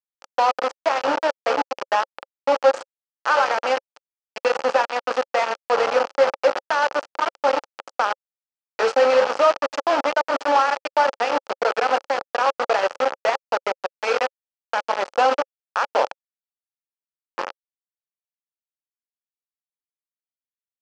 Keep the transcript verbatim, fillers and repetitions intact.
nós ainda temos chuvas, alagamentos e deslizamentos de terra que poderiam ser evitados para o estado. Eu sou Emília Bisotto e te convido a continuar aqui com a gente. O programa Central do Brasil desta terça-feira está começando agora.